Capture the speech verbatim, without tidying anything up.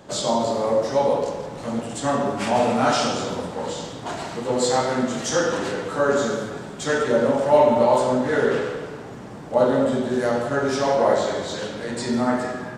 songs about trouble coming to terms with modern nationalism, of course. But what's happening to Turkey, the Kurds in Turkey had no problem with the Ottoman period. Why don't you, did they have Kurdish uprisings in eighteen ninety?